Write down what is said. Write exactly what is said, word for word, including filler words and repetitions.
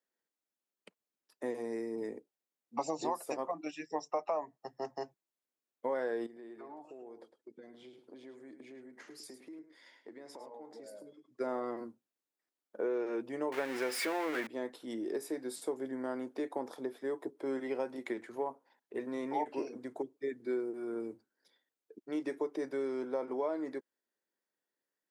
Et Bah, ça se voit il que t'es sera. fan de Jason Statham. Ouais, il est, il De est ouf. trop, trop, trop dingue. J'ai j'ai vu, j'ai vu tous ces films. Eh bien, ça Oh, raconte l'histoire ouais. d'un, euh, d'une organisation eh bien, qui essaie de sauver l'humanité contre les fléaux que peut l'éradiquer, tu vois. Elle n'est ni Ok. go- du côté de, ni des côtés de la loi, ni de